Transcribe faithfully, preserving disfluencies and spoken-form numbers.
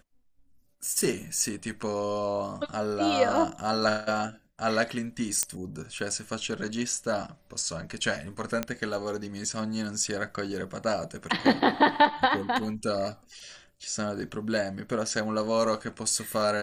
Sì, sì, tipo Oddio. alla, alla, alla Clint Eastwood, cioè se faccio il regista posso anche, cioè l'importante è che il lavoro dei miei sogni non sia raccogliere patate, perché a quel punto ci sono dei problemi, però se è un lavoro che posso fare